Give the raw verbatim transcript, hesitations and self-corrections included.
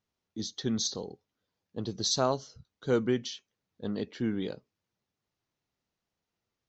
is Tunstall, and to the south Curbridge and Etruria.